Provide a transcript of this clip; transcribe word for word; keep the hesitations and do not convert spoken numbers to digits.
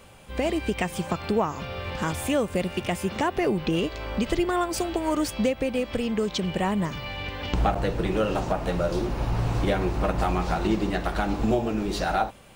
Verifikasi faktual. Hasil verifikasi K P U D diterima langsung pengurus D P D Perindo Jembrana. Partai Perindo adalah partai baru yang pertama kali dinyatakan memenuhi syarat.